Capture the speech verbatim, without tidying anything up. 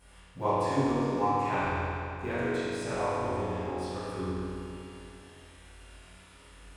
While two built a log cabin, the other two set out roving animals for food.